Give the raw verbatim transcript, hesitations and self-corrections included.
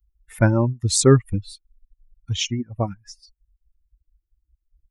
found the surface a sheet of ice.